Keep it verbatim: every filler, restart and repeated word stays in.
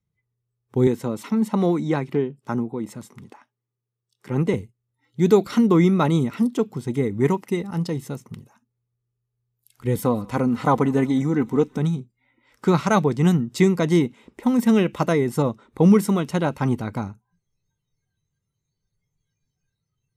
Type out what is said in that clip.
모여서 삼삼오오 이야기를 나누고 있었습니다. 그런데 유독 한 노인만이 한쪽 구석에 외롭게 앉아 있었습니다. 그래서 다른 할아버지들에게 이유를 물었더니 그 할아버지는 지금까지 평생을 바다에서 보물섬을 찾아 다니다가